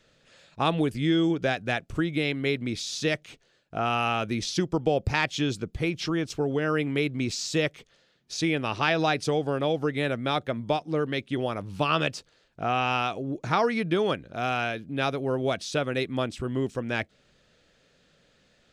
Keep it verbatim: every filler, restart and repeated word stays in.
I'm with you. That that pregame made me sick. Uh, the Super Bowl patches the Patriots were wearing made me sick. Seeing the highlights over and over again of Malcolm Butler make you want to vomit. Uh, how are you doing uh, now that we're, what, seven, eight months removed from that?